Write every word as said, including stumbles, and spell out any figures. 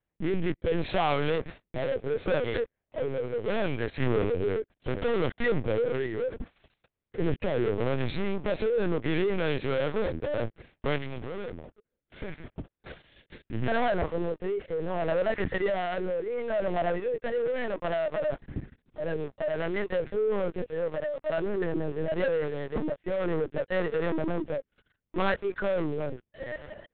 indispensable para ofrecerle a una grande ciudad de todos los tiempos de River el estadio, como si un paseo de lo que viene nadie se va a dar cuenta, ¿eh? No hay ningún problema. Pero bueno, como te dije, no, la verdad que sería algo lindo, algo maravilloso, estaría bueno para, para, para, el, para el ambiente del fútbol, que yo, para, para mí me, me llenaría de, de, de emoción y de placer, y sería un momento mágico, y bueno, eh,